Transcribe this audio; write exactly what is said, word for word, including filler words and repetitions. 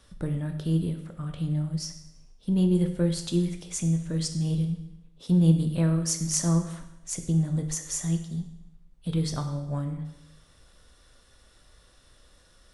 but in Arcadia, for aught he knows, he may be the first youth kissing the first maiden. He may be Eros himself, sipping the lips of Psyche. It is all one.